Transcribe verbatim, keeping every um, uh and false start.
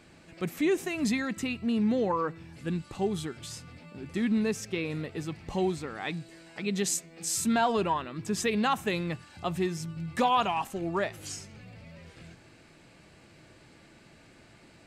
But few things irritate me more than posers. The dude in this game is a poser. I, I can just smell it on him, to say nothing of his god-awful riffs.